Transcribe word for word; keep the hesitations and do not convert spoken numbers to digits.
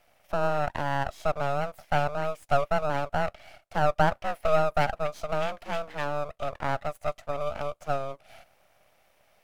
for uh, Simeon's family, Stephen Lambert, told Doctor Phil that when Shanann came home in August of twenty eighteen,